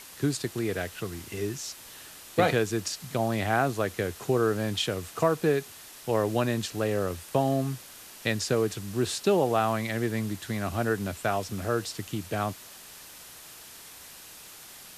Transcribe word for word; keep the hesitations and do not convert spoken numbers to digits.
acoustically it actually is, because right. it only has like a quarter of an inch of carpet or a one inch layer of foam. And so it's we're still allowing everything between one hundred and one thousand hertz to keep bouncing.